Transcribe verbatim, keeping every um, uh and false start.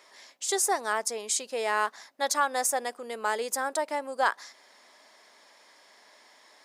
ရှစ်ဆယ့်ငါးကြိမ်ရှိခဲ့ရာ၂၀၂၂ခုနှစ်မှာလေကြောင်းတိုက်ခိုက်မှုက